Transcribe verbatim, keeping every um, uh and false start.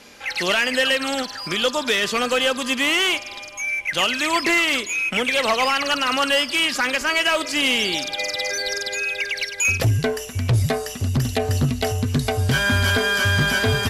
तोराणी देले मु बिल को बेसण करिया को जीवी जल्दी उठी मुझे भगवान का नाम नहीं कि सांगे सांगे जाऊची।